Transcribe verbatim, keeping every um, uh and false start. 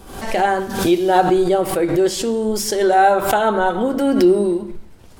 Il l'habille en feuille de chou, c'est la femme à roudoudou.